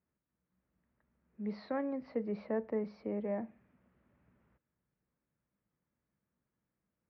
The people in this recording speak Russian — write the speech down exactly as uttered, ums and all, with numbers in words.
бессонница десятая серия